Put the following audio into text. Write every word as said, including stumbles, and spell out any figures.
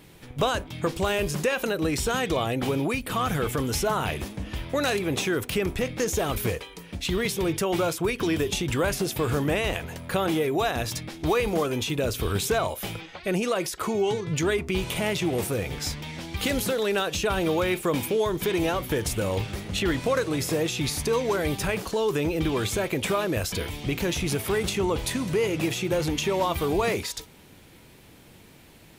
But her plans definitely sidelined when we caught her from the side. We're not even sure if Kim picked this outfit. She recently told Us Weekly that she dresses for her man, Kanye West, way more than she does for herself. And he likes cool, drapey, casual things. Kim's certainly not shying away from form-fitting outfits, though. She reportedly says she's still wearing tight clothing into her second trimester because she's afraid she'll look too big if she doesn't show off her waist.